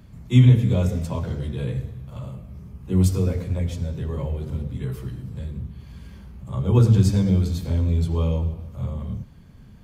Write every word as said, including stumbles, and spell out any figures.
Even if you guys didn't talk every day, uh, there was still that connection that they were always going to be there for you. And um, it wasn't just him, it was his family as well. Um,